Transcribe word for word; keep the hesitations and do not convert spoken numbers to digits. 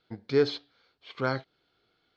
distract